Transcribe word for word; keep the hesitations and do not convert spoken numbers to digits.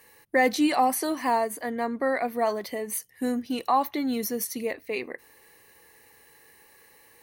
Reggie also has a number of relatives whom he often uses to get favors.